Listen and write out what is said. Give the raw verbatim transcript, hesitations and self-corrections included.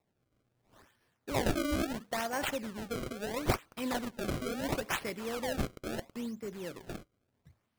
La zona habitada se divide a su vez en habitaciones exteriores e interiores.